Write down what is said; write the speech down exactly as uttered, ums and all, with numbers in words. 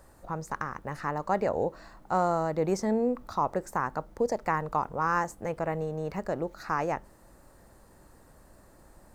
ความสะอาดนะคะแล้วก็เดี๋ยวเอ่อเดี๋ยวดิฉันขอปรึกษากับผู้จัดการก่อนว่าในกรณีนี้ถ้าเกิดลูกค้าอยาก